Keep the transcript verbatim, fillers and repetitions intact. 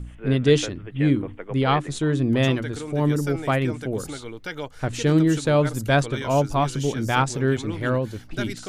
In addition, you, the officers and men of this formidable fighting force, have shown yourselves the best of all possible ambassadors and heralds of peace.